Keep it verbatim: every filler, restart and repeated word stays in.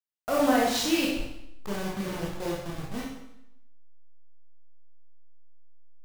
Oh, my sheep!